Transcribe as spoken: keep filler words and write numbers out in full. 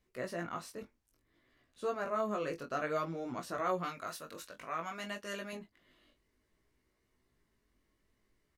kesän asti. Suomen Rauhanliitto tarjoaa muun muassa rauhankasvatusta draamamenetelmin